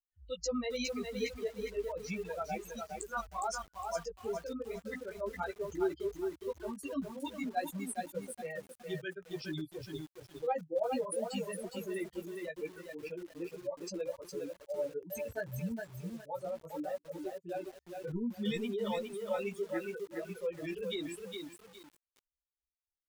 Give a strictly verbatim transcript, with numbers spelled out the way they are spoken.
तो जब मैंने ये मैंने ये किया मेरे को अजीब लगा गाइस इतना फास्ट और जब पोस्टर में कंप्लीट करता हूं खाली खाली तो कम से कम दो दिन गाइस मिस कर सकते हैं ये बिल्डर पोर्शन यूज कर सकते तो गाइस बहुत ही ऑसम चीज है चीजें चीजें या बिल्डर पोर्शन मुझे बहुत अच्छा लगा अच्छा लगा और उसी के साथ जीना जीन बहुत ज्यादा पसंद आया मुझे फिलहाल रूम मिले नहीं है वाली जो वाली जो वाली बिल्डर की बिल्डर की